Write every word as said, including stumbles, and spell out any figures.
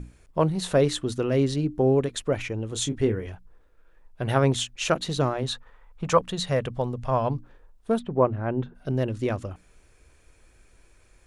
On his face was the lazy, bored expression of a superior, and having shut his eyes, he dropped his head upon the palm, first of one hand and then of the other.